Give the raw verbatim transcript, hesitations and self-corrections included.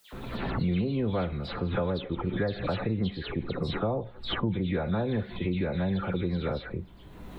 Не менее важно создавать и укреплять посреднический потенциал субрегиональных и региональных организаций.